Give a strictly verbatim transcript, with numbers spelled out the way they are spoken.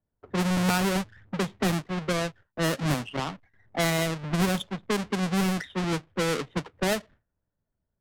którzy mają dostępu do morza. W związku z tym tym większy jest sukces.